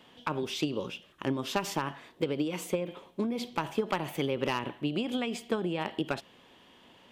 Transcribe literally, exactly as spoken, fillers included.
abusivos. Almosasa debería ser un espacio para celebrar, vivir la historia y pasar